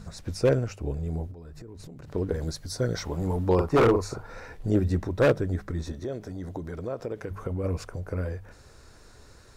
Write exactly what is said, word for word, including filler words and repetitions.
специально, чтобы он не мог баллотироваться, ну, предполагаемо специально, чтобы он не мог баллотироваться ни в депутаты, ни в президенты, ни в губернатора, как в Хабаровском крае.